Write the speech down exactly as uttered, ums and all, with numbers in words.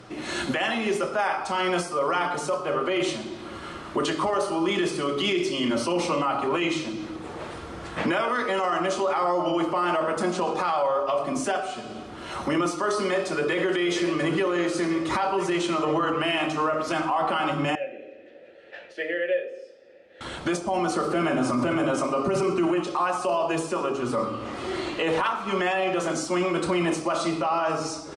Vanity is the fact tying us to the rack of self-deprivation, which of course will lead us to a guillotine, a social inoculation. Never in our initial hour will we find our potential power of conception. We must first admit to the degradation, manipulation, capitalization of the word man to represent our kind of humanity. So here it is. This poem is for feminism, feminism, the prism through which I saw this syllogism. If half humanity doesn't swing between its fleshy thighs,